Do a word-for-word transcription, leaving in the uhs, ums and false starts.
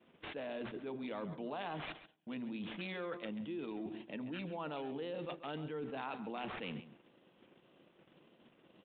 says that we are blessed when we hear and do, and we want to live under that blessing.